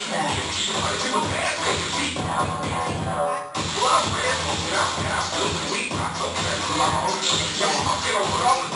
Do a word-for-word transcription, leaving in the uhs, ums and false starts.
Well, I'm ready for that. I'm still the week. I'm so long. Yo, I'm getting over all the